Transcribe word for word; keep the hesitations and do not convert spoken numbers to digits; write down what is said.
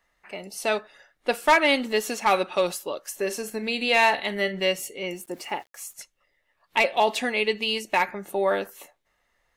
And so the front end, this is how the post looks. This is the media, and then this is the text. I alternated these back and forth.